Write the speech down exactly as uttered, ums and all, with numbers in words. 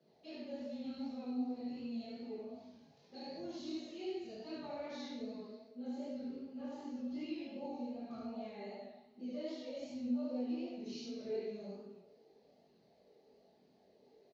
без відеозвонку на клієнту. Так ось же сердце табора живет, нас изнутри любовью наполняет. И даже если много лет еще пройдет,